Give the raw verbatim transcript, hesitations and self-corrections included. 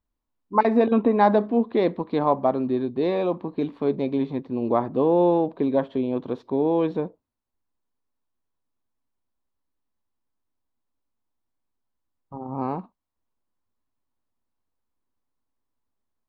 Mas ele não tem nada por quê? Porque roubaram o dinheiro dele, ou porque ele foi negligente e não guardou, ou porque ele gastou em outras coisas. Aham.